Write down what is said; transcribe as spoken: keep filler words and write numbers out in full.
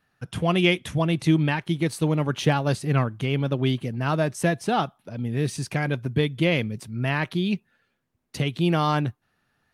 A twenty-eight twenty-two, Mackey gets the win over Challis in our game of the week. And now that sets up, I mean, this is kind of the big game. It's Mackey taking on